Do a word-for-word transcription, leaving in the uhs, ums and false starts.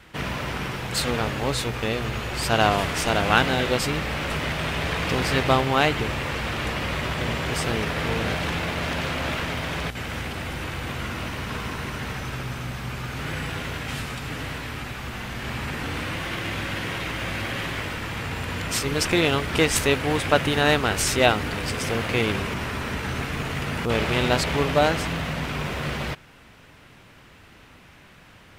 Sogamoso, creo, Sara, Saravana, algo así. Entonces vamos a ello. Vamos a ir por aquí. Sí me escribieron que este bus patina demasiado, entonces tengo que coger bien las curvas.